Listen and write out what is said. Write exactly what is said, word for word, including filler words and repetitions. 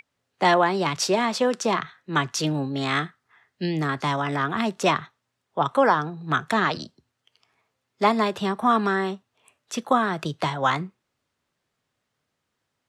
台湾夜市仔小食嘛真有名，毋若台湾人爱食，外国人嘛喜意。咱来听看卖，即寡伫台湾。